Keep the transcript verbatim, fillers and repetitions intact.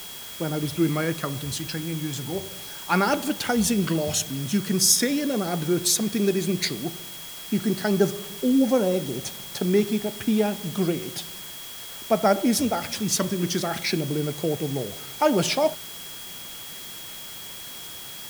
when I was doing my accountancy training years ago. An advertising gloss means you can say in an advert something that isn't true. You can kind of over-egg it to make it appear great. But that isn't actually something which is actionable in a court of law. I was shocked.